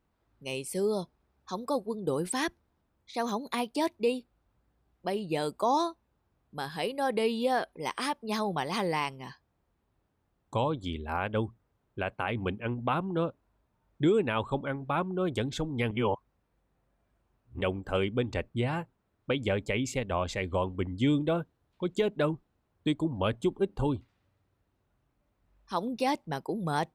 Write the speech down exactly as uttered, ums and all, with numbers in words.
Ngày xưa không có quân đội Pháp, sao không ai chết đi? Bây giờ có, mà hễ nó đi là áp nhau mà la làng à. Có gì lạ đâu, là tại mình ăn bám nó. Đứa nào không ăn bám nó vẫn sống nhăn nhó. Đồng thời bên Rạch Giá, bây giờ chạy xe đò Sài Gòn Bình Dương đó, có chết đâu, tuy cũng mệt chút ít thôi. Không chết mà cũng mệt.